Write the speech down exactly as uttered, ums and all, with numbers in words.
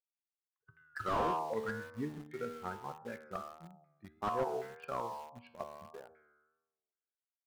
Kraus organisierte für das Heimatwerk Sachsen die Feierumschau in Schwarzenberg.